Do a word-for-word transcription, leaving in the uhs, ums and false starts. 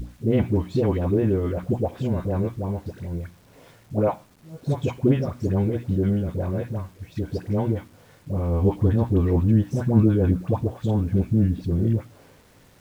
mais on peut aussi regarder le, la proportion d'Internet dans cette langue. Alors, sans surprise, c'est la langue qui domine Internet, hein, puisque cette langue euh, représente aujourd'hui cinquante-deux virgule trois pour cent du contenu disponible,